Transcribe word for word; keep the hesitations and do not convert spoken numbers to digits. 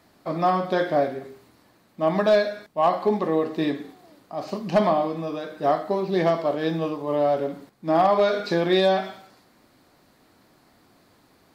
ഒന്നാമത്തെ കാര്യം, നമ്മുടെ വാക്കും പ്രവൃത്തിയും അശ്രദ്ധമാകുന്നത് യാക്കോബ് ശ്ലീഹ പറയുന്നത് പ്രകാരം നാവ് ചെറിയ